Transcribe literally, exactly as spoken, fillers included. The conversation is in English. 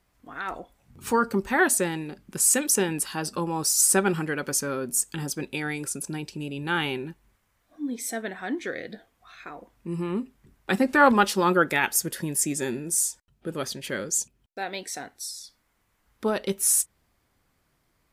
Wow. For comparison, The Simpsons has almost seven hundred episodes and has been airing since nineteen eighty-nine. Only seven hundred? Wow. Mm-hmm. I think there are much longer gaps between seasons with Western shows. That makes sense. But it's